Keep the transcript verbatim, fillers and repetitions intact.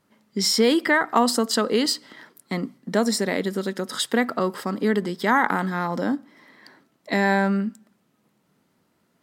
Zeker als dat zo is, en dat is de reden dat ik dat gesprek ook van eerder dit jaar aanhaalde. Um,